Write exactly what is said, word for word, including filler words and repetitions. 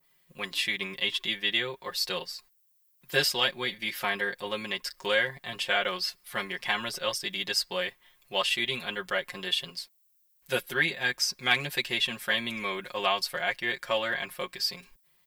when shooting H D video or stills. This lightweight viewfinder eliminates glare and shadows from your camera's L C D display while shooting under bright conditions. The three X magnification framing mode allows for accurate color and focusing.